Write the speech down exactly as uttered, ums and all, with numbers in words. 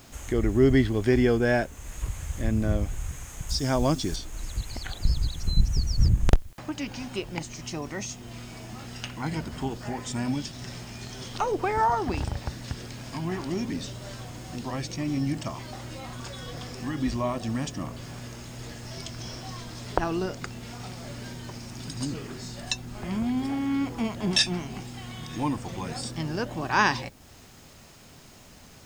Go to Ruby's, we'll video that, and uh, see how lunch is. What did you get, Mister Childers? I got the pulled pork sandwich. Oh, where are we? Oh, we're at Ruby's in Bryce Canyon, Utah. Ruby's Lodge and Restaurant. Now look. Mm. Mm, mm, mm, mm. Wonderful place. And look what I have.